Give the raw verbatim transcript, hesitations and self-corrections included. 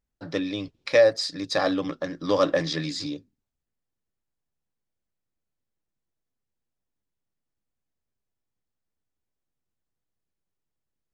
اللينكات لتعلم اللغة الإنجليزية.